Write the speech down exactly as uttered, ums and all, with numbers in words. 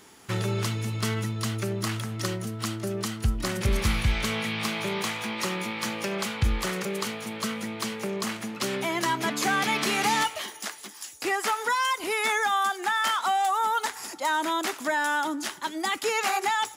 I'm not giving up.